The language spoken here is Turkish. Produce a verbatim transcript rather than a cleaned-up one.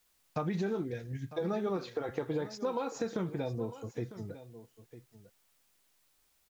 Tabii canım, yani Tabii yüzüklerinden yola canım, yani çıkarak müziklerinden yapacaksın yola ama çıkarak ses ön yapacaksın planda ama olsun ses ön şeklinde. planda olsun şeklinde.